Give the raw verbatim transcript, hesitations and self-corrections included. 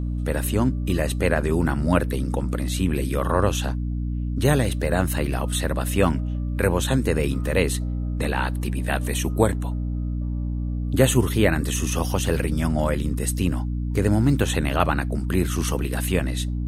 desesperación y la espera de una muerte incomprensible y horrorosa, ya la esperanza y la observación, rebosante de interés, de la actividad de su cuerpo. Ya surgían ante sus ojos el riñón o el intestino, que de momento se negaban a cumplir sus obligaciones